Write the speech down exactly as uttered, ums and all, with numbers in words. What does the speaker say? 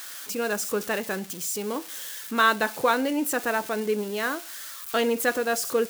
continuo ad ascoltare tantissimo, ma da quando è iniziata la pandemia ho iniziato ad ascoltare